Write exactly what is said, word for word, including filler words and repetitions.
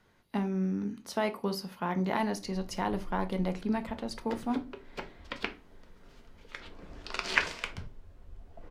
ähm, zwei große Fragen. Die eine ist die soziale Frage in der Klimakatastrophe.